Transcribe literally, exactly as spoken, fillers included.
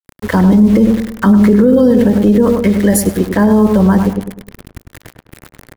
aunque luego del retiro el clasificado automático